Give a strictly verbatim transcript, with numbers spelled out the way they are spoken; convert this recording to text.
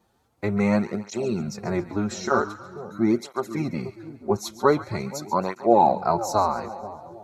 A man in jeans and a blue shirt creates graffiti with spray paints on a wall outside.